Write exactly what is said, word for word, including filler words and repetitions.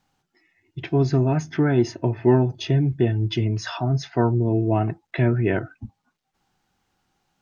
It was the last race of world champion James Hunt's Formula One career.